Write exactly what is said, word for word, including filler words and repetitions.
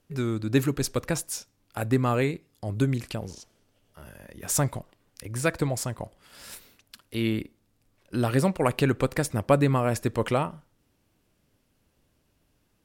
de, de développer ce podcast a démarré en deux mille quinze, euh, il y a cinq ans, exactement cinq ans. Et la raison pour laquelle le podcast n'a pas démarré à cette époque-là,